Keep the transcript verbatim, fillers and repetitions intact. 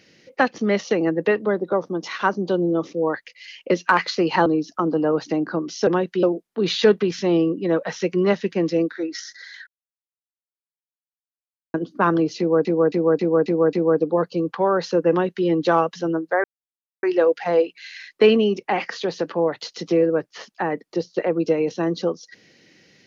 That's missing, and the bit where the government hasn't done enough work is actually helping on the lowest incomes. So it might be we should be seeing, you know, a significant increase in families who are who are who are who are who are who are the working poor. So they might be in jobs on the very very low pay. They need extra support to deal with uh, just the everyday essentials.